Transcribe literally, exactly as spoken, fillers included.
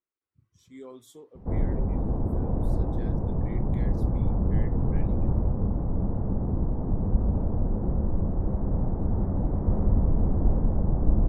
She also appeared in films such as The Great Gatsby and Brannigan.